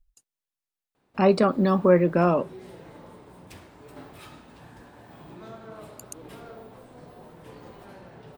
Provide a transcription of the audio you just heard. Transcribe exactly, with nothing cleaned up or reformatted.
I don't know where to go.